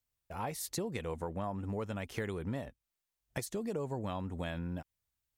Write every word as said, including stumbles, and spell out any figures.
I still get overwhelmed more than I care to admit. I still get overwhelmed when